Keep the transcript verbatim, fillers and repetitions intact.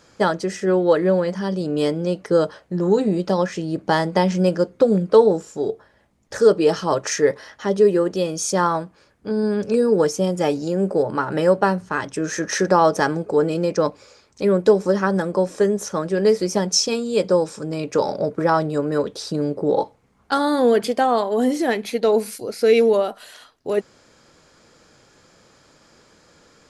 讲就是我认为它里面那个鲈鱼倒是一般，但是那个冻豆腐特别好吃，它就有点像。嗯，因为我现在在英国嘛，没有办法就是吃到咱们国内那种那种豆腐，它能够分层，就类似于像千叶豆腐那种，我不知道你有没有听过。嗯，我知道，我很喜欢吃豆腐，所以我